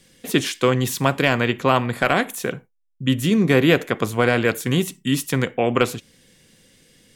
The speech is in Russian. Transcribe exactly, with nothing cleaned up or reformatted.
что, несмотря на рекламный характер, бидинго редко позволяли оценить истинный образ.